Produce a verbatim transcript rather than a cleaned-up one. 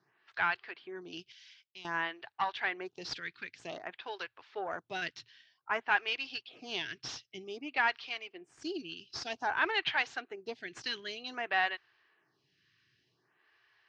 God could hear me. And I'll try and make this story quick because I've told it before, but I thought maybe he can't, and maybe God can't even see me. So I thought I'm going to try something different. Instead of laying in my bed and